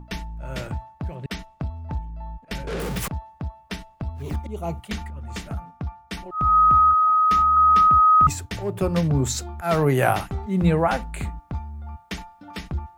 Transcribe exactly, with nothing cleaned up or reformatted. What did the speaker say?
euh, Kurdistan, euh, Iraqi Kurdistan, this autonomous area in Iraq